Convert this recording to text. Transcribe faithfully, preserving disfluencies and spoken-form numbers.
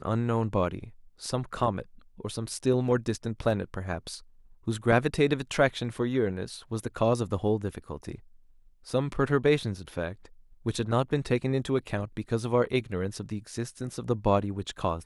unknown body, some comet, or some still more distant planet perhaps, whose gravitative attraction for Uranus was the cause of the whole difficulty. Some perturbations, in fact, which had not been taken into account because of our ignorance of the existence of the body which caused